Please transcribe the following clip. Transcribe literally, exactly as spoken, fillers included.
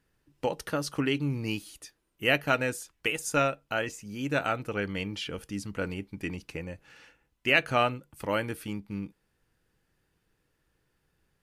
Podcast-Kollegen nicht. Er kann es besser als jeder andere Mensch auf diesem Planeten, den ich kenne. Der kann Freunde finden,